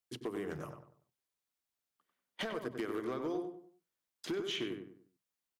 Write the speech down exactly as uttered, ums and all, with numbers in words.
по временам. Have – это первый глагол. Следующий